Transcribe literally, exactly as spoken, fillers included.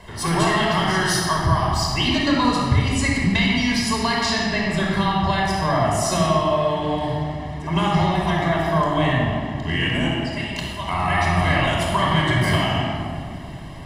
So Jedi hunters are props. Even the most basic menu selection things are complex for us, so I'm not holding my breath for a win. We in it? Uh, let's probably do that.